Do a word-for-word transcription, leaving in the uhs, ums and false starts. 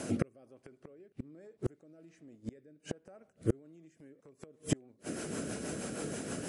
prowadzą ten projekt. My wykonaliśmy jeden przetarg, wyłoniliśmy konsorcjum